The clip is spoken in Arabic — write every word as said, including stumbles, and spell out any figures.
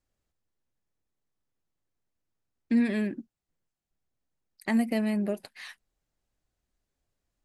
م -م. انا كمان برضو.